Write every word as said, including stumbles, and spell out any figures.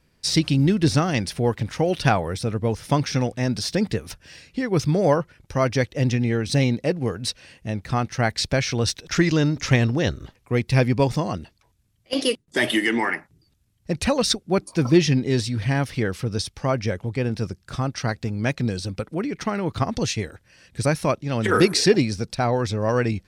seeking new designs for control towers that are both functional and distinctive. Here with more, project engineer Zane Edwards and contract specialist Trilyn Tran Nguyen. Great to have you both on. Thank you. Thank you. Good morning. And tell us what the vision is you have here for this project. We'll get into the contracting mechanism, but what are you trying to accomplish here? Because I thought, you know, in sure. the big cities, the towers are already